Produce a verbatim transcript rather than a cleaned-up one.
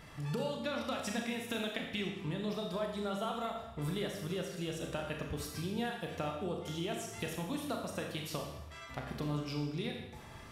Долго ждать, и наконец-то я накопил. Мне нужно два динозавра в лес, в лес, в лес. Это, это пустыня, это от лес. Я смогу сюда поставить яйцо? Так, это у нас джунгли.